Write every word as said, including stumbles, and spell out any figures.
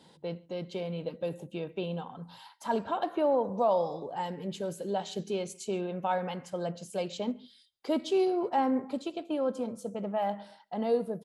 the, the journey that both of you have been on. Tali, part of your role um, ensures that Lush adheres to environmental legislation. Could you um, could you give the audience a bit of a, an overview